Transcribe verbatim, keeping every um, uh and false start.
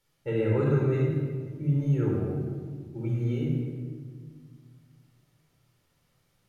Elle est renommée Unieuro Wilier.